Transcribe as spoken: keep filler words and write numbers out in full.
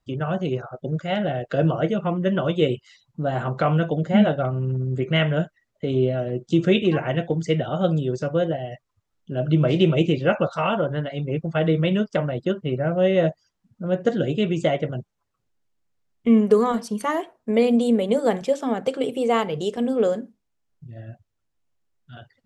chị nói thì họ cũng khá là cởi mở chứ không đến nỗi gì, và Hồng Kông nó cũng khá Ừ. là gần Việt Nam nữa, thì ờ, chi phí đi lại nó cũng sẽ đỡ hơn nhiều so với là là đi Mỹ. Đi Mỹ thì rất là khó rồi, nên là em nghĩ cũng phải đi mấy nước trong này trước thì nó mới ờ, nó mới tích lũy cái visa cho mình. Ừ, đúng rồi, chính xác đấy. Mình nên đi mấy nước gần trước xong rồi tích lũy visa để đi các nước lớn. Dạ. À.